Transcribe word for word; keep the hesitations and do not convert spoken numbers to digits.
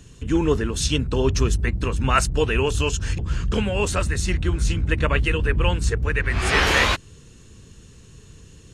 Y uno de los ciento ocho espectros más poderosos. ¿Cómo osas decir que un simple caballero de bronce puede vencerme?